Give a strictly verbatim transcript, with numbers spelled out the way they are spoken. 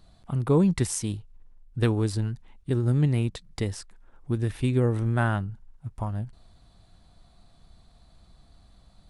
On going to see, there was an illuminated disc with the figure of a man upon it.